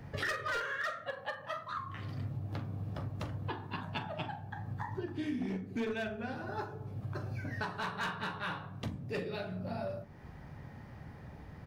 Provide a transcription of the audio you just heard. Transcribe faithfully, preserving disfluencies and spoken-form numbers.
De la nada. De la nada.